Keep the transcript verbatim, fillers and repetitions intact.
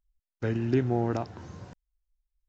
ಬೆಳ್ಳಿ ಮೋಡ